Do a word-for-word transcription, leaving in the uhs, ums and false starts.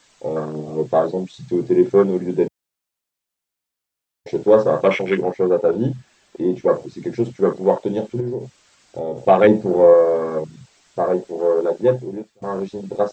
Euh, par exemple, si tu es au téléphone, au lieu d'être chez toi, ça va pas changer grand-chose à ta vie et tu vas, c'est quelque chose que tu vas pouvoir tenir tous les jours. Euh, pareil pour, euh, pareil pour euh, la diète, au lieu de faire un régime drastique.